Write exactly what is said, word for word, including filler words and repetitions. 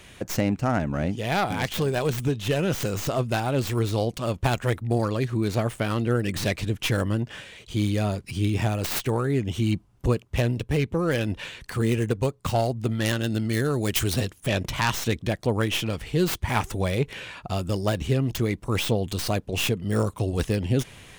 at the same time, right? Yeah, actually, that was the genesis of that as a result of Patrick Morley, who is our founder and executive chairman. He uh, he had a story, and he put pen to paper and created a book called The Man in the Mirror, which was a fantastic declaration of his pathway uh, that led him to a personal discipleship miracle within his